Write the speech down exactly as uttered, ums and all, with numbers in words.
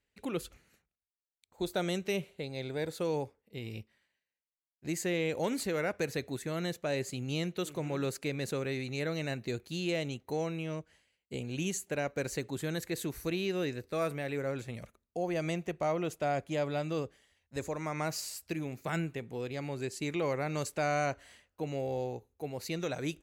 versículos. Justamente en el verso, eh, dice once, ¿verdad? Persecuciones, padecimientos uh-huh. como los que me sobrevinieron en Antioquía, en Iconio, en Listra, persecuciones que he sufrido y de todas me ha librado el Señor. Obviamente Pablo está aquí hablando de forma más triunfante, podríamos decirlo, ¿verdad? No está como, como siendo la víctima